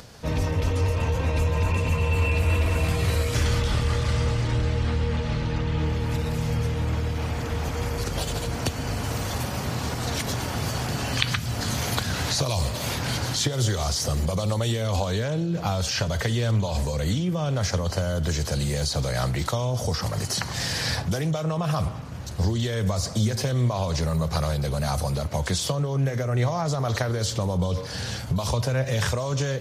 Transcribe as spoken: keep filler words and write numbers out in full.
سلام، سیرزیو هستم و برنامه حایل از شبکه ماهواره‌ای و نشرات دیجیتالی صدای آمریکا خوش آمدید. در این برنامه هم روی وضعیت مهاجران و پناهندگان افغان در پاکستان و نگرانی ها از عملکرد اسلام آباد به خاطر اخراج